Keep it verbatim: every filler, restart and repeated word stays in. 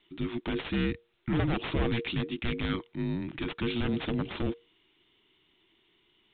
de vous passer le morceau avec Lady Gaga. Mmh, qu'est-ce que je l'aime ce morceau.